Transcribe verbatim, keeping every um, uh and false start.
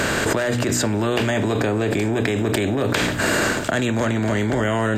Flash gets some love, man, but look at, look at, look at, look at, look. I need more, I need more, I need more.